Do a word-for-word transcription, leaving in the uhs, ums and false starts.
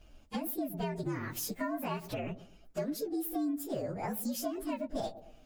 As he's bounding off, she calls after, "Don't you be sane too, else you shan't have a pick."